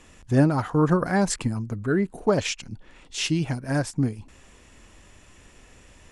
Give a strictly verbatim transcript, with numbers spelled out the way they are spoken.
Then I heard her ask him the very question she had asked me.